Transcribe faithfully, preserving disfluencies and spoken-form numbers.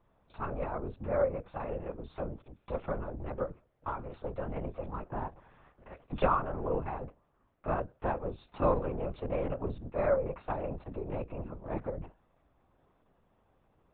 song. Yeah, I was very excited. It was so different. I've never obviously done anything like that. John and Lou had, but that was totally new to me, and it was very exciting to be making a record.